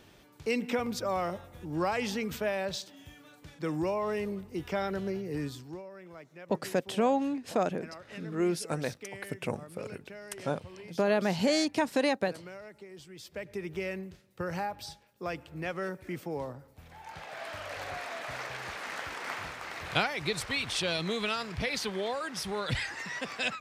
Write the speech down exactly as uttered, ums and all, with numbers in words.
Incomes are rising fast. The roaring economy is roaring like never och för trång förhud. Bruce Arnett och för trång förhud. Ja. Börjar med hej kafferepet. America is respected again, perhaps like never before. All right, good speech. Uh, moving on, the Pace Awards were